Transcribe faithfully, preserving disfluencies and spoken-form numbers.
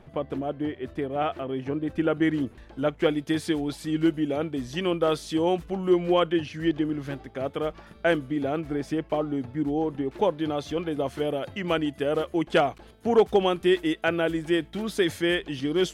département de Etera en région de Tillabéri. L'actualité, c'est aussi le bilan des inondations pour le mois de juillet deux mille vingt-quatre, un bilan dressé par le Bureau de coordination des affaires humanitaires O C H A. Pour commenter et analyser tous ces faits, je reçois